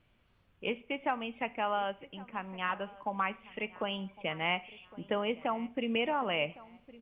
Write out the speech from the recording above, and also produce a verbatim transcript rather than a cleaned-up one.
especialmente aquelas encaminhadas com mais frequência, né? Então, esse é um primeiro alerta.